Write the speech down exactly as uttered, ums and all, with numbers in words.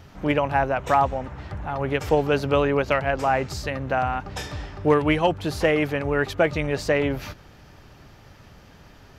We don't have that problem. Uh, we get full visibility with our headlights, and uh, we're, we hope to save, and we're expecting to save